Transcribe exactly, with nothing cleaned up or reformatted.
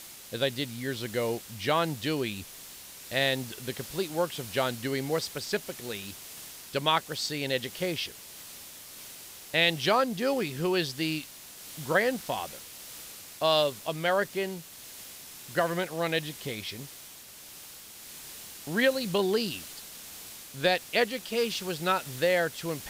as I did years ago, John Dewey and the complete works of John Dewey, more specifically, Democracy and Education. And John Dewey, who is the grandfather of American government-run education, really believed that education was not there to empower